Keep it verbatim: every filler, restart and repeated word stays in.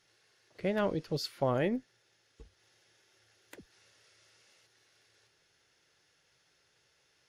Okay, now it was fine.